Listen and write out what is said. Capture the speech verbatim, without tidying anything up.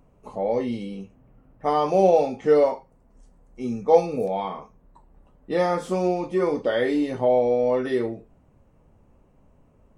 可以。他們卻應講話，耶穌就對喝了。